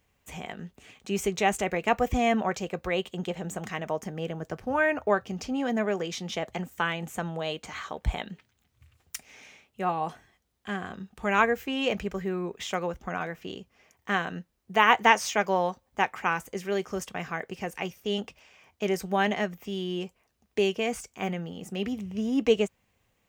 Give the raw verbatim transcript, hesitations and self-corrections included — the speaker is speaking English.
him? Do you suggest I break up with him or take a break and give him some kind of ultimatum with the porn, or continue in the relationship and find some way to help him? Y'all, um, pornography and people who struggle with pornography, um, that, that struggle, that cross is really close to my heart, because I think it is one of the biggest enemies, maybe the biggest